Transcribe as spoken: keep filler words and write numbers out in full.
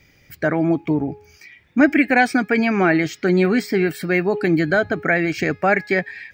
второму туру. Мы прекрасно понимали, что не выставив своего кандидата, правящая партия